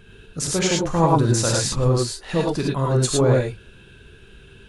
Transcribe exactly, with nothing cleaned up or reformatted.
A special providence, I suppose, helped it on its way.